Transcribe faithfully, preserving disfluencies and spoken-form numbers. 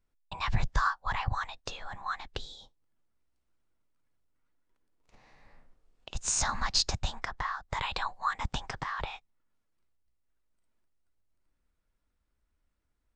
I never thought what I want to do and want to be. It's so much to think about that I don't want to think about it.